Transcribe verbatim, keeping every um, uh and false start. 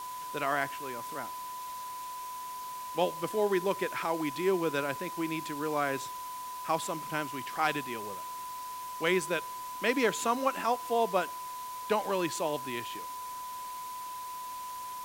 that are actually a threat. Well, before we look at how we deal with it, I think we need to realize how sometimes we try to deal with it. Ways that maybe are somewhat helpful, but don't really solve the issue.